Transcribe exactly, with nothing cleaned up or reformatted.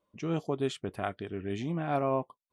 توجه خودش به تغییر رژیم عراق